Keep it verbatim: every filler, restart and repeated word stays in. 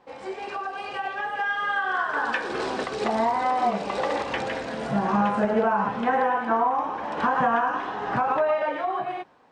それでは皆さんの旗